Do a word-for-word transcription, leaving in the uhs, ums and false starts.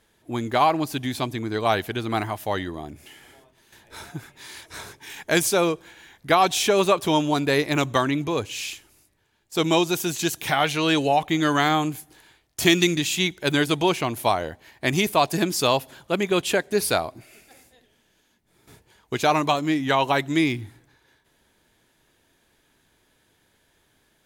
When God wants to do something with your life, it doesn't matter how far you run. And so God shows up to him one day in a burning bush. So Moses is just casually walking around, tending to sheep, and there's a bush on fire. And he thought to himself, let me go check this out. Which I don't know about me, y'all like me.